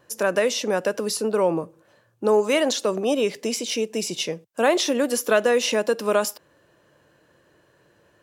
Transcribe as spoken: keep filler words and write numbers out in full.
страдающими от этого синдрома. Но уверен, что в мире их тысячи и тысячи. Раньше люди, страдающие от этого расстройства,